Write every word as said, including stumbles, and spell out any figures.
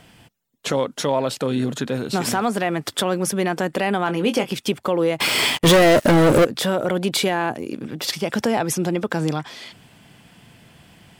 Čo, čo ale stojí určite... No samozrejme, človek musí byť na to aj trénovaný. Viete, aký vtip koluje, že čo rodičia... Ako to je, aby som to nepokazila?